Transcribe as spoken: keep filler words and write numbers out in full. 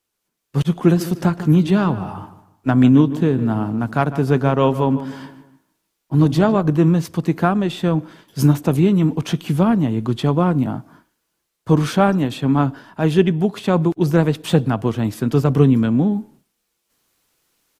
Boże Królestwo tak nie działa na minuty, na, na kartę zegarową. Ono działa, gdy my spotykamy się z nastawieniem oczekiwania Jego działania, poruszania się. A, a jeżeli Bóg chciałby uzdrawiać przed nabożeństwem, to zabronimy Mu?